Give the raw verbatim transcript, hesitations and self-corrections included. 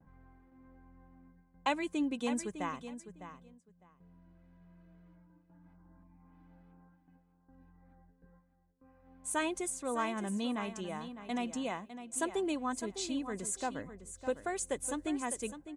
Everything begins Everything with that. Begins with that. Scientists rely Scientists on a main idea, an idea, an idea something they want to achieve or discover, but first that something has to